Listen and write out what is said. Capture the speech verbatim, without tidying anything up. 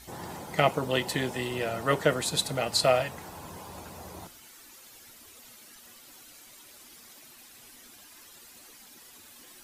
comparably to the uh, row cover system outside.